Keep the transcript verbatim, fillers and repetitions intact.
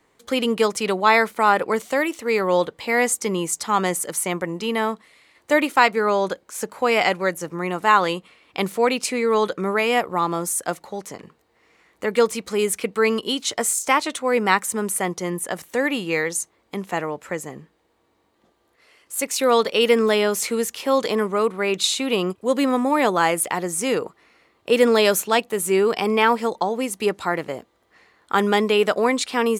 pleading guilty to wire fraud were thirty-three-year-old Paris Denise Thomas of San Bernardino, thirty-five-year-old Sequoia Edwards of Moreno Valley, and forty-two-year-old Mireya Ramos of Colton. Their guilty pleas could bring each a statutory maximum sentence of thirty years in federal prison. Six-year-old Aiden Leos, who was killed in a road rage shooting, will be memorialized at a zoo. Aiden Leos liked the zoo, and now he'll always be a part of it. On Monday, the Orange County